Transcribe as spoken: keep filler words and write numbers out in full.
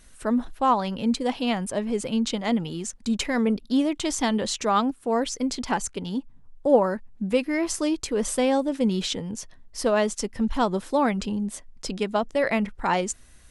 from falling into the hands of his ancient enemies, determined either to send a strong force into Tuscany or vigorously to assail the Venetians so as to compel the Florentines to give up their enterprise